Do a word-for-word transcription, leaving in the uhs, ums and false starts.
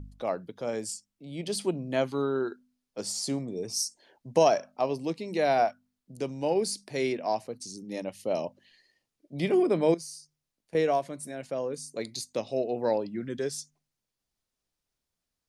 guard because you just would never assume this. But I was looking at the most paid offenses in the N F L. Do you know who the most paid offense in the N F L is? Like, just the whole overall unit is?